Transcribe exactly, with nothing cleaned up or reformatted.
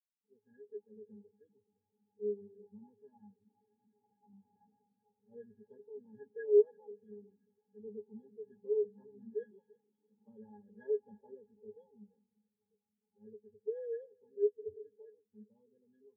ya sabes que tal vez empecemos. Eh, vamos a, a verificar con la gente de aduanas que, que los documentos y todo están en regla para ya destampar la situación. A lo que se puede ver son vehículos militares pintados de la misma